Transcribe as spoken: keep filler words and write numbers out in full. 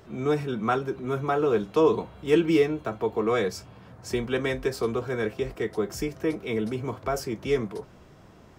no es, el mal de, no es malo del todo, y el bien tampoco lo es. Simplemente son dos energías que coexisten en el mismo espacio y tiempo.